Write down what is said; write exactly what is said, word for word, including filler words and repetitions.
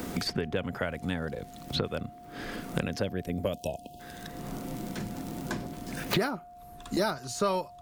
It's the Democratic narrative. So then, then it's everything but that. Yeah, yeah. So